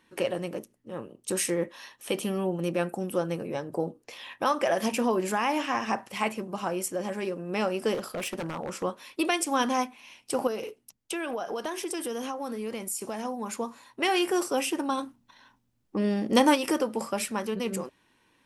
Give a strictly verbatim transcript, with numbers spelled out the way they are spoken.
给了那个嗯，就是 fitting room 那边工作的那个员工，然后给了他之后，我就说，哎，还还还挺不好意思的。他说有没有一个合适的吗？我说一般情况下他就会，就是我我当时就觉得他问的有点奇怪，他问我说没有一个合适的吗？嗯，难道一个都不合适吗？就那种。